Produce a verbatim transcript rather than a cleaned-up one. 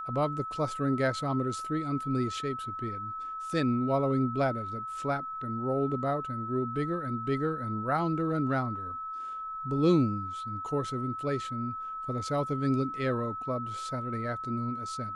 Above the clustering gasometers, three unfamiliar shapes appeared, thin, wallowing bladders that flapped and rolled about and grew bigger and bigger and rounder and rounder. Balloons in course of inflation for the South of England Aero Club's Saturday afternoon ascent.